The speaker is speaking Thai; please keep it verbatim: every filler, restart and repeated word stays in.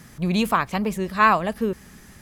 อยู่ดีฝากฉันไปซื้อข้าวแล้วคือ